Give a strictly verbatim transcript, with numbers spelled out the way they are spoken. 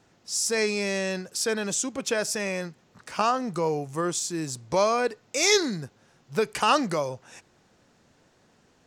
saying, sending a super chat saying Congo versus Bud in the Congo.